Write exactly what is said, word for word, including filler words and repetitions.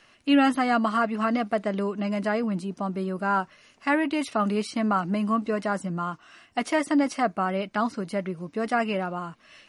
အီရန်ဆိုင်ရာမဟာဗျူဟာနဲ့ပတ်သက်လို့နိုင်ငံခြားရေးဝန်ကြီး Pompeo က Heritage Foundation မှာမိန့်ခွန်းပြောကြားစဉ်မှာအချက် ၁၂ ချက်ပါတဲ့တောင်းဆိုချက်တွေကိုပြောကြားခဲ့တာပါ